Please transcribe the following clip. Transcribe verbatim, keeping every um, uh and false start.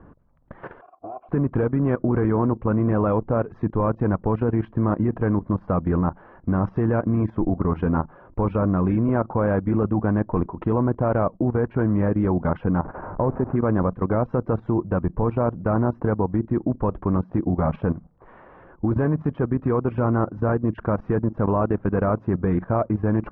U opštini Trebinje u rejonu planine Leotar situacija na požarištima je trenutno stabilna. Naselja nisu ugrožena. Požarna linija koja je bila duga nekoliko kilometara u većoj mjeri je ugašena, a očekivanja vatrogasaca su da bi požar danas trebao biti u potpunosti ugašen. U Zenici će biti održana zajednička sjednica vlade Federacije B i H i Zeničkog